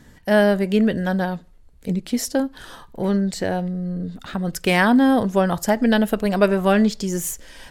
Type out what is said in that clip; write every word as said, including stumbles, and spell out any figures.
Äh, wir gehen miteinander in die Kiste und ähm, haben uns gerne und wollen auch Zeit miteinander verbringen, aber wir wollen nicht dieses